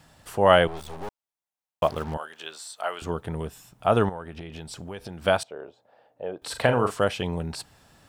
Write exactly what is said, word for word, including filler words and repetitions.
before I was a Butler Mortgages, I was working with other mortgage agents with investors. And it's kind of refreshing when